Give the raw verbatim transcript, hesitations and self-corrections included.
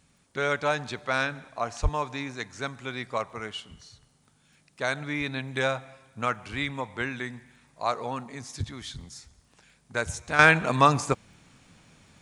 Toyota in Japan are some of these exemplary corporations. Can we in India not dream of building our own institutions that stand amongst the